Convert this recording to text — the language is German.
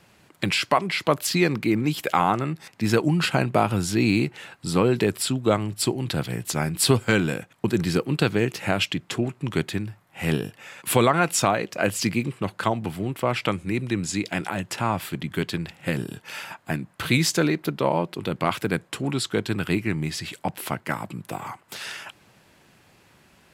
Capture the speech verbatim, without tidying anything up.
Entspannt spazieren gehen, nicht ahnen, dieser unscheinbare See soll der Zugang zur Unterwelt sein, zur Hölle. Und in dieser Unterwelt herrscht die Totengöttin Hel. Vor langer Zeit, als die Gegend noch kaum bewohnt war, stand neben dem See ein Altar für die Göttin Hel. Ein Priester lebte dort und er brachte der Todesgöttin regelmäßig Opfergaben dar.